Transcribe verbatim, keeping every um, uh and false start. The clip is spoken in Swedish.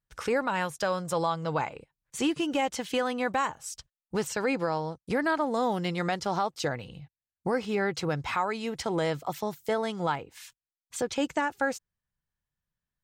clear milestones along the way so you can get to feeling your best. With Cerebral, you're not alone in your mental health journey. We're here to empower you to live a fulfilling life. So take that first